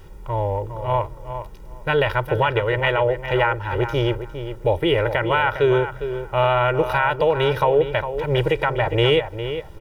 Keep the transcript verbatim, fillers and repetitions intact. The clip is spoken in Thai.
อ๋ออ๋อนั่นแหละครับผมว่าเดี๋ยวยังไงเราพยายามหาวิธีบอกพี่เอกแล้วกันว่าคือลูกค้าโต๊ะนี้เขาแบบมีพฤติกรรมแบบนี้